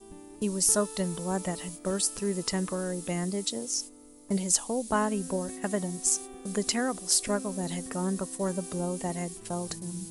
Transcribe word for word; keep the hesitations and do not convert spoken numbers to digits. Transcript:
He was soaked in blood that had burst through the temporary bandages, and his whole body bore evidence of the terrible struggle that had gone before the blow that had felled him.